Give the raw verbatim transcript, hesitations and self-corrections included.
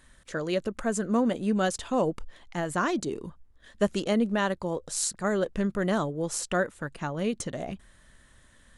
Surely at the present moment you must hope, as I do, that the enigmatical Scarlet Pimpernel will start for Calais today.